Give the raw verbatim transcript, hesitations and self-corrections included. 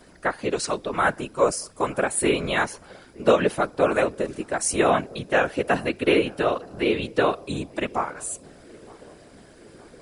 cajeros automáticos, contraseñas, doble factor de autenticación y tarjetas de crédito, débito y prepagas.